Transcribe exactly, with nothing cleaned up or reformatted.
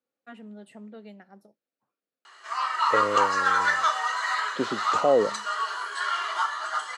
啊什么的全部都给拿走。呃，这是套了。